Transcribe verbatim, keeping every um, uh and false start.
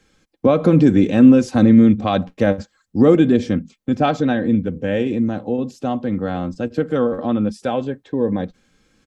Welcome to the Endless Honeymoon Podcast, Road Edition. Natasha and I are in the Bay in my old stomping grounds. I took her on a nostalgic tour of my